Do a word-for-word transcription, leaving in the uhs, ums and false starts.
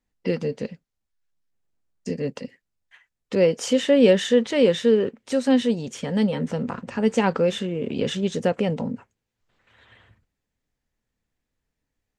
对对对对对对对，其实也是，这也是就算是以前的年份吧，它的价格是也是一直在变动的。